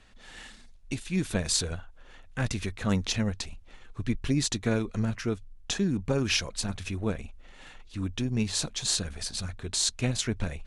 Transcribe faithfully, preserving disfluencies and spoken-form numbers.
If you, fair sir, out of your kind charity, would be pleased to go a matter of two bow shots out of your way, you would do me such a service as I could scarce repay.